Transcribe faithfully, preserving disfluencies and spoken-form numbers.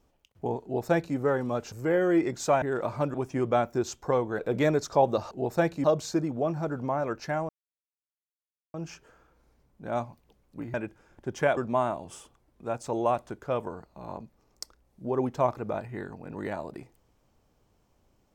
Well, well, thank you very much. Very excited to hear one hundred with you about this program. Again, it's called the, well, thank you, Hub City one hundred miler Challenge. Now, we headed to chat one hundred miles. That's a lot to cover. Um, what are we talking about here in reality?